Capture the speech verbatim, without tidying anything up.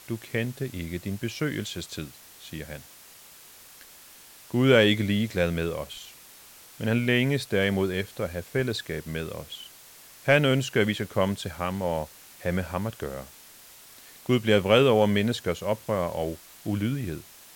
Du kendte ikke din besøgelsestid, siger han. Gud er ikke ligeglad med os, men han længes derimod efter at have fællesskab med os. Han ønsker, at vi skal komme til ham og have med ham at gøre. Gud bliver vred over menneskers oprør og ulydighed.